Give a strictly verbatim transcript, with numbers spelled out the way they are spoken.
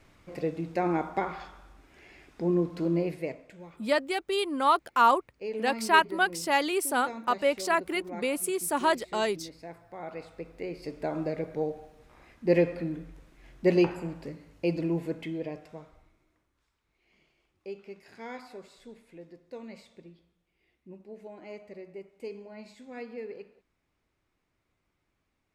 Du temps à part pour nous tourner vers toi. यद्यपि knockout रक्षात्मक शैलीसँ अपेक्षाकृत बेसी सहज अछि, de recul, de l'écoute et de l'ouverture à toi. Et que grâce au souffle de ton esprit, nous pouvons être des témoins joyeux et